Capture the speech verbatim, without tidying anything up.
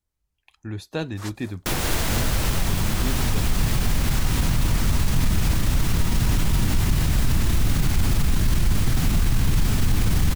Le stade est doté de places cyclables et de milieux de